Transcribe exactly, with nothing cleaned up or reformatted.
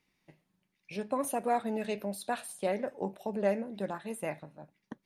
Je pense avoir une réponse partielle au problème de la réserve.